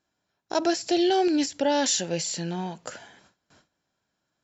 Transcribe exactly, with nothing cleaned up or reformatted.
об остальном не спрашивай, сынок.